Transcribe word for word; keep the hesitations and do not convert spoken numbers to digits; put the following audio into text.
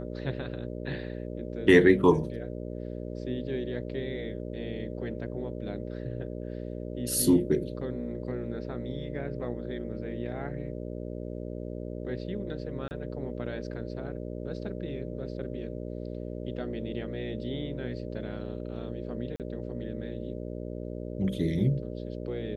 Entonces Qué yo rico. tendría, sí, yo diría que eh, cuenta como plan. Y sí, Súper. con, con unas amigas vamos a irnos de viaje. Pues sí, una semana como para descansar. Va a estar bien, va a estar bien. Y también iré a Medellín a visitar a, a mi familia. Yo tengo familia en Medellín. Ok. Entonces, pues